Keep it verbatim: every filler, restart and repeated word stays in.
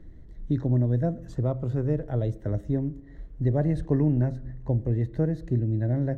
Y como novedad se va a proceder a la instalación de varias columnas con proyectores que iluminarán la